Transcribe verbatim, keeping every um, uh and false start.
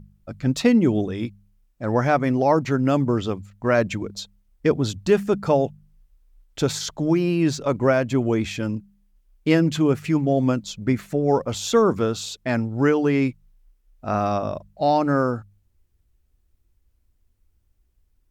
uh, continually, and we're having larger numbers of graduates, it was difficult to squeeze a graduation into a few moments before a service and really uh, honor